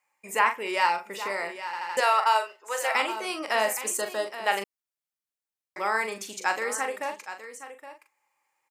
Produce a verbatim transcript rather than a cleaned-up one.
Exactly, yeah, for exactly, sure. Yeah. So, um, was so, there anything um, was uh, there specific anything, uh, that learn and teach others how to cook? Others how to cook?